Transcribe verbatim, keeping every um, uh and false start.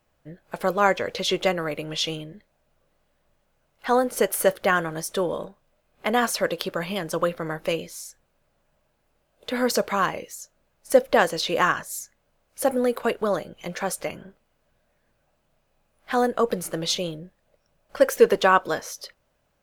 of her larger tissue-generating machine. Helen sits Sif down on a stool and asks her to keep her hands away from her face. To her surprise, Sif does as she asks, suddenly quite willing and trusting. Helen opens the machine, clicks through the job list,